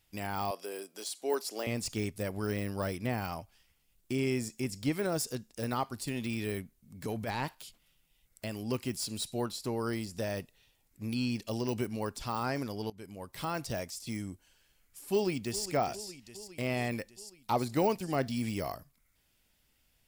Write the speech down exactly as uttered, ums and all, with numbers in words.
Now, the, the sports landscape that we're in right now is it's given us a, an opportunity to go back and look at some sports stories that need a little bit more time and a little bit more context to fully discuss. Fully, fully, fully, and fully, I was going through my D V R,